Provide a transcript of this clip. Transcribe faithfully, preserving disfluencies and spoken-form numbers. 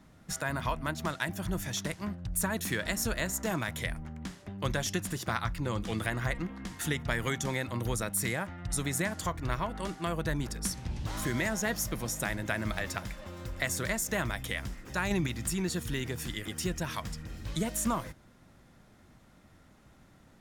Ist deine Haut manchmal einfach nur verstecken? Zeit für S O S Dermacare. Unterstützt dich bei Akne und Unreinheiten, pflegt bei Rötungen und Rosacea sowie sehr trockener Haut und Neurodermitis. Für mehr Selbstbewusstsein in deinem Alltag. S O S Dermacare, deine medizinische Pflege für irritierte Haut. Jetzt neu!